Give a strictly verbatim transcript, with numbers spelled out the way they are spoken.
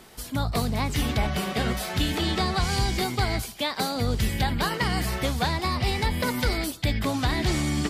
も同じだけど君が王女僕が王子様なんて笑えなさすぎて困る